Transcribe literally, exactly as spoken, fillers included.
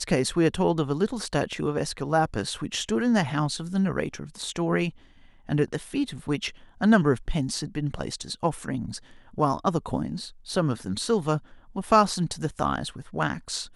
In this case, we are told of a little statue of Aesculapius which stood in the house of the narrator of the story, and at the feet of which a number of pence had been placed as offerings, while other coins, some of them silver, were fastened to the thighs with wax.